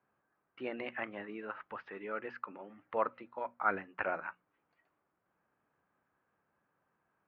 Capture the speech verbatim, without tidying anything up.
Tiene añadidos posteriores como un pórtico a la entrada.